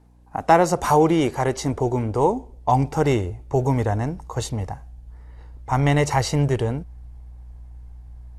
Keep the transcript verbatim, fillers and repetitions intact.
따라서 바울이 가르친 복음도 엉터리 복음이라는 것입니다. 반면에 자신들은